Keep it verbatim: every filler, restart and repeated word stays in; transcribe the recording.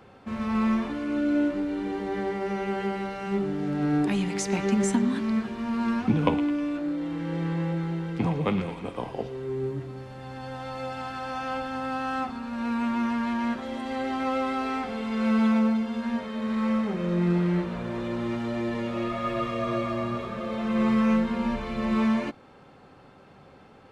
Are you expecting someone? No. No one, no one at all.